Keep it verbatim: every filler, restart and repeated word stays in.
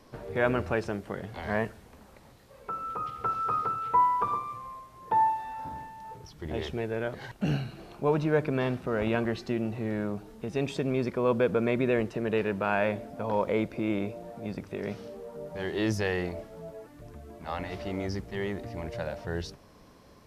Here, I'm gonna play something for you, all right? That's pretty good. I just made that up. What would you recommend for a younger student who is interested in music a little bit, but maybe they're intimidated by the whole A P music theory? There is a non-A P music theory, if you want to try that first.